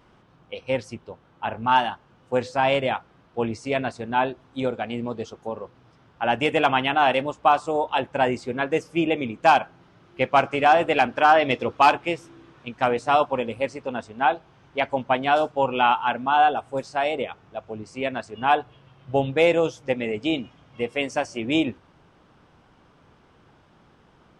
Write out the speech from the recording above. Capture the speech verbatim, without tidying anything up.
Ejército, Armada, Fuerza Aérea, Policía Nacional y organismos de socorro. A las diez de la mañana daremos paso al tradicional desfile militar, que partirá desde la entrada de Metroparques, encabezado por el Ejército Nacional y acompañado por la Armada, la Fuerza Aérea, la Policía Nacional, Bomberos de Medellín, Defensa Civil,